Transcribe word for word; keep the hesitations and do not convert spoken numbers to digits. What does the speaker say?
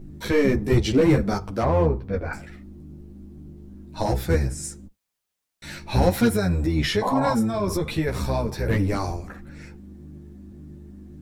خ دجله بغداد ببر. حافظ حافظ اندیشه کن از نازکی خاطر یار.